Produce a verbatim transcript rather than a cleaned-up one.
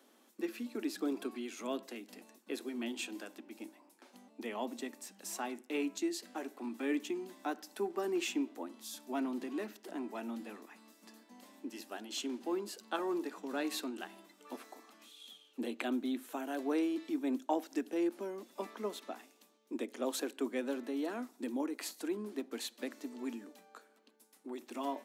The figure is going to be rotated, as we mentioned at the beginning. The object's side edges are converging at two vanishing points, one on the left and one on the right. These vanishing points are on the horizon line, of course. They can be far away, even off the paper, or close by. The closer together they are, the more extreme the perspective will look. We draw